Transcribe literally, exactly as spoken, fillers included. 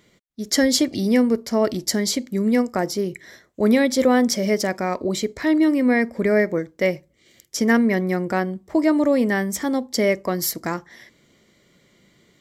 이천십이 년부터 이천십육 년까지 온열질환 재해자가 오십팔 명임을 고려해 볼 때 지난 몇 년간 폭염으로 인한 산업재해 건수가